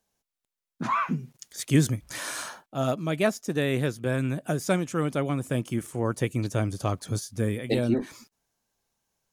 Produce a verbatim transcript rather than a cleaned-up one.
Excuse me. Uh, my guest today has been uh, Simon Truant. I want to thank you for taking the time to talk to us today. Again,